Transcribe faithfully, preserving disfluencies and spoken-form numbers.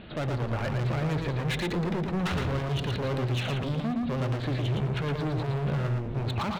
Zweite Besonderheit. Das eine ist, der Mensch steht im Mittelpunkt. Wir wollen nicht, dass Leute sich verbiegen, sondern dass sie sich ein Umfeld suchen, wo es passt.